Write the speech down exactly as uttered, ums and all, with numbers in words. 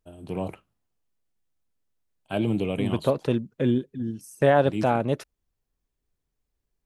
آه، دولار. اقل من دولارين اقصد. بطاقة ال... ال... السعر بتاع فيزا. نتفليكس